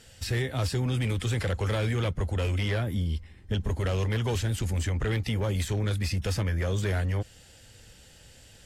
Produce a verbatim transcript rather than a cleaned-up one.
Hace, hace unos minutos en Caracol Radio la Procuraduría y el procurador Melgoza en su función preventiva hizo unas visitas a mediados de año